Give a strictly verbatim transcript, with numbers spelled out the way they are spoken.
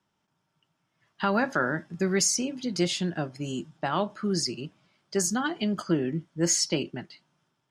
However, the received edition of the Bao-Puzi does not include this statement.